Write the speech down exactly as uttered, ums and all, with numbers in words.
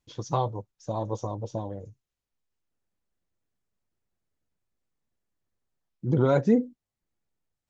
فصعبة صعبة صعبة صعبة يعني. دلوقتي